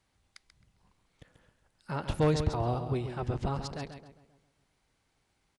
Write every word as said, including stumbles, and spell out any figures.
At VoicePower we have a vast ex